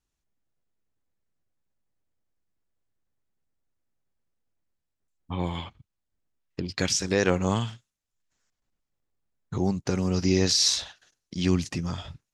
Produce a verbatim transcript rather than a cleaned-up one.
Oh, el carcelero, ¿no? Pregunta número diez y última.